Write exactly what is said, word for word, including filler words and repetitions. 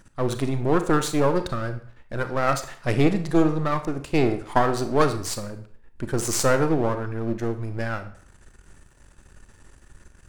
I was getting more thirsty all the time, and at last I hated to go to the mouth of the cave, hot as it was inside, because the sight of the water nearly drove me mad.